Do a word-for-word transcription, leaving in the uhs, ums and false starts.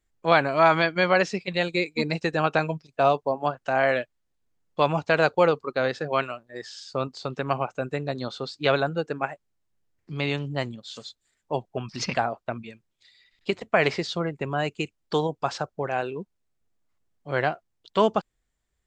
Bueno, ah, me, me parece genial que, que en este tema tan complicado podamos estar, podamos estar de acuerdo, porque a veces, bueno, es- son, son temas bastante engañosos. Y hablando de temas medio engañosos o Sí. complicados también, ¿qué te parece sobre el tema de que todo pasa por algo? ¿Verdad? Todo pasa.